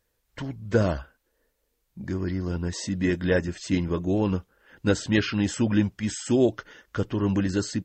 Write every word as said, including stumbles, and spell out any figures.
«Туда!» — говорила она себе, глядя в тень вагона, на смешанный с углем песок, которым были засыпаны